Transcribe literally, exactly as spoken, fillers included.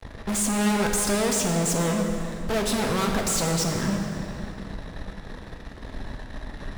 I'm sorry I'm upstairs here, Ezra, but I can't walk upstairs now.